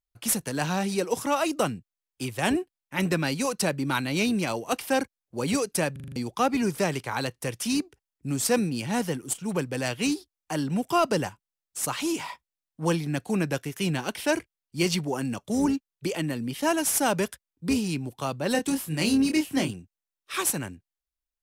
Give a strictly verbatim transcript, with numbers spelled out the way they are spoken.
المعاكسة لها هي الأخرى أيضاً. إذن عندما يؤتى بمعنيين أو أكثر ويؤتى بما يقابل ذلك على الترتيب، نسمي هذا الأسلوب البلاغي المقابلة. صحيح. ولنكون دقيقين أكثر، يجب أن نقول بأن المثال السابق به مقابلة اثنين باثنين. حسناً.